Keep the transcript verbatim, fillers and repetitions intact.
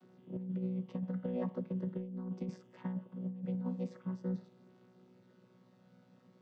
maybe category after category, you know, this kind of maybe, you know, these classes